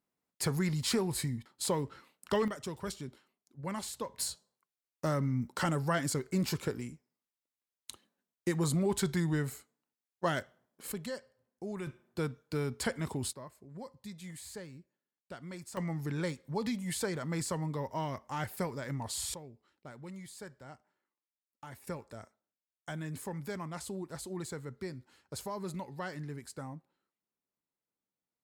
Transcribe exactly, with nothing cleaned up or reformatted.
to really chill to. So going back to your question, when I stopped um, kind of writing so intricately, it was more to do with, right, forget all the, the, the technical stuff. What did you say that made someone relate? What did you say that made someone go, oh, I felt that in my soul? Like when you said that, I felt that. And then from then on, that's all, that's all it's ever been. As far as not writing lyrics down,